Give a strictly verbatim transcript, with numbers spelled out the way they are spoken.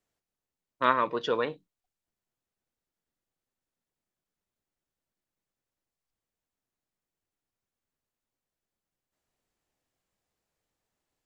हाँ हाँ, पूछो भाई।